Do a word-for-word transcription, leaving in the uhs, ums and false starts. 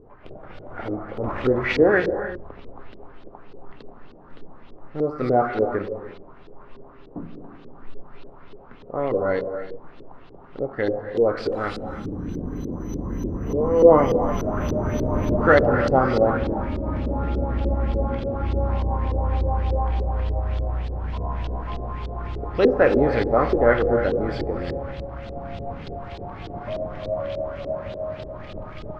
I'm, I'm pretty sure. How's the map looking? Alright. Okay, we'll exit now. Whoa. Crap in the timeline. What plays that music? I don't think I ever heard that music in it.